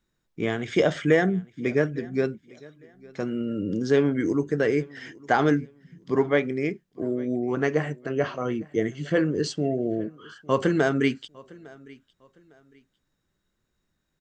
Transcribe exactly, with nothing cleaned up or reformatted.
يعني في افلام بجد بجد كان زي ما بيقولوا كده ايه، اتعمل بربع جنيه ونجحت نجاح رهيب. يعني في فيلم اسمه، هو فيلم امريكي